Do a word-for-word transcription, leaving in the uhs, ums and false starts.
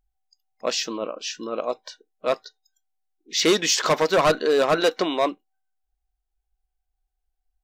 At şunları, şunları at. At. Şeyi düştü, kapatıyor. Hallettim lan.